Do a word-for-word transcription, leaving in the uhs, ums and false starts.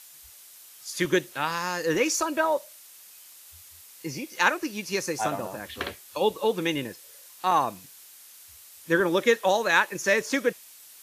It's too good. Uh, are they Sunbelt? Is U I don't think U T S A Sunbelt actually. Old Old Dominion is. Um, they're gonna look at all that and say it's too good.